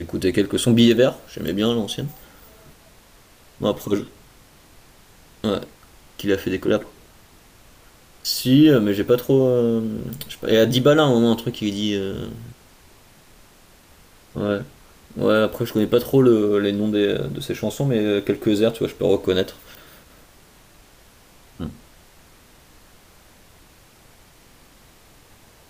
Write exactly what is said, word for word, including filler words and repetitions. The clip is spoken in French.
Écoutez quelques sons. Billet vert, j'aimais bien l'ancienne. Bon, après, je- ouais, qu'il a fait des collabs. Si, euh, mais j'ai pas trop. euh, je sais pas. Et à Dybala, à un moment, un truc qui dit. euh, Ouais. Ouais, après, je connais pas trop le- les noms des- de ces chansons, mais euh, quelques airs, tu vois, je peux reconnaître. Hmm.